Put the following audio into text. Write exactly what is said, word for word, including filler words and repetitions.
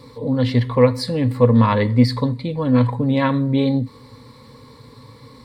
una circolazione informale e discontinua in alcuni ambienti